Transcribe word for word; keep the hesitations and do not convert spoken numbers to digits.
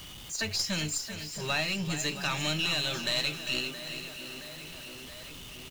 Instructions wiring is a commonly allowed directly